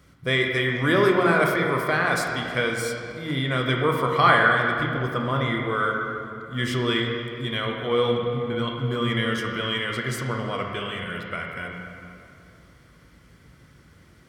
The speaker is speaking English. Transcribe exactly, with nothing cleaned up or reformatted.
They they really went out of favor fast because, you know, they were for hire, and the people with the money were usually, you know, oil millionaires or billionaires. I guess there weren't a lot of billionaires back then.